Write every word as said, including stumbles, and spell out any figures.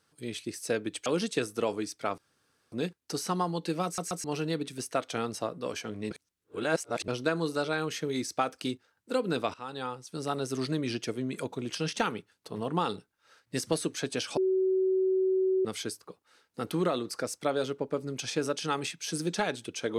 jeśli chce być całe życie zdrowy i sprawny, to sama motywacja może nie być wystarczająca do osiągnięcia. Każdemu zdarzają się jej spadki, drobne wahania związane z różnymi życiowymi okolicznościami. To normalne. Nie sposób przecież na wszystko. Natura ludzka sprawia, że po pewnym czasie zaczynamy się przyzwyczajać do czegoś,